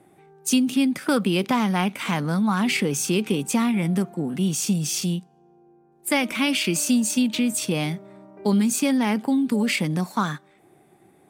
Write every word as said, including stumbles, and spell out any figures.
今天特别带来凯文瓦舍写给家人的鼓励信息。在开始信息之前，我们先来攻读神的话。